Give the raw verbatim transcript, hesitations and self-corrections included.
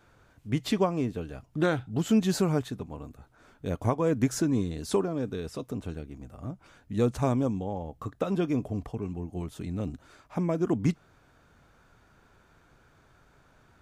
미치광이 전략. 네. 무슨 짓을 할지도 모른다. 예, 과거에 닉슨이 소련에 대해 썼던 전략입니다. 여차하면 뭐 극단적인 공포를 몰고 올 수 있는 한마디로 미